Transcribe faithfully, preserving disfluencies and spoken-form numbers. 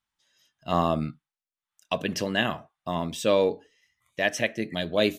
um, up until now. Um, so that's hectic. My wife